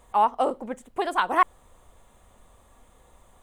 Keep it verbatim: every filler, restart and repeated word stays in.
อ๋อเออกูเป็นเพื่อนเจ้าสาวก็ได้